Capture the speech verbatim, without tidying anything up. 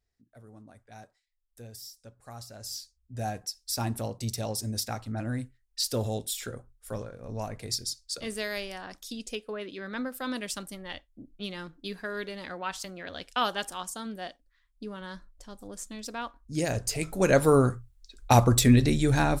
everyone like that, this, the process that Seinfeld details in this documentary still holds true for a, a lot of cases. So, is there a uh, key takeaway that you remember from it, or something that, you know, you heard in it or watched and you're like, oh, that's awesome, that you want to tell the listeners about? Yeah, take whatever opportunity you have